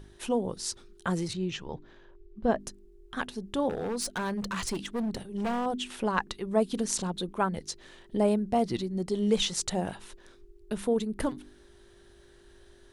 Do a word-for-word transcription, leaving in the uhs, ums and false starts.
floors, as is usual, but at the doors and at each window, large, flat, irregular slabs of granite lay embedded in the delicious turf, affording comfort.